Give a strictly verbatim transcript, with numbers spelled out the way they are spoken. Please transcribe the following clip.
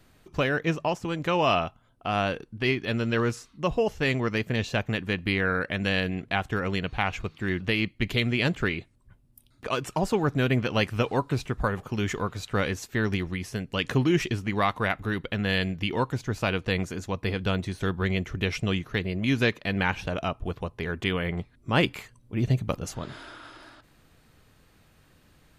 player is also in Goa. Uh, they and then there was the whole thing where they finished second at Vidbeer, and then after Alina Pash withdrew, they became the entry. It's also worth noting that, like, the orchestra part of Kalush Orchestra is fairly recent. Like, Kalush is the rock rap group, and then the orchestra side of things is what they have done to sort of bring in traditional Ukrainian music and mash that up with what they are doing. Mike, what do you think about this one?